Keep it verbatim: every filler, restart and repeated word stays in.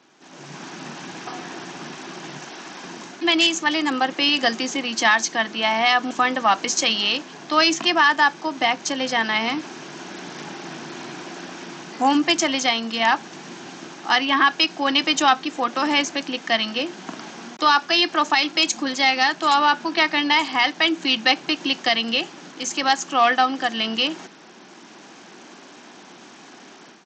मैंने इस वाले नंबर पे गलती से रिचार्ज कर दिया है, अब फंड वापस चाहिए। तो इसके बाद आपको बैक चले जाना है, होम पे चले जाएंगे आप और यहाँ पे कोने पे जो आपकी फ़ोटो है इस पर क्लिक करेंगे तो आपका ये प्रोफाइल पेज खुल जाएगा। तो अब आपको क्या करना है, हेल्प एंड फीडबैक पे क्लिक करेंगे। इसके बाद स्क्रॉल डाउन कर लेंगे